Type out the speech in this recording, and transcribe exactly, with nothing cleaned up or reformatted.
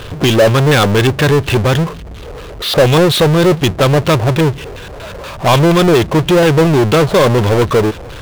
ପିଲାମାନେ ଆମେରିକାରେ ଥିବାରୁ ସମୟ ସମୟରେ ପିତାମାତା ଭାବେ ଆମେମାନେ ଏକୁଟିଆ ଏବଂ ଉଦାସ ଅନୁଭବ କରୁ।